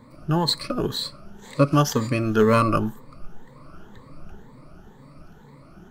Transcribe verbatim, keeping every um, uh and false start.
No, it's close. That must have been the random.